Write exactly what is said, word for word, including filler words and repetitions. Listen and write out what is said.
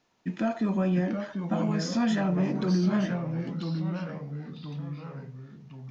du parc royal, paroisse Saint-Gervais dans le Marais.